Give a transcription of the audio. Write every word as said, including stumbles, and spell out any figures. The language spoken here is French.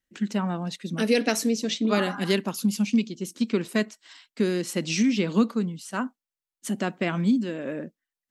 plus le terme avant, excuse-moi. Un viol par soumission chimique. Voilà, un viol par soumission chimique qui t'explique que le fait que cette juge ait reconnu ça, ça t'a permis de,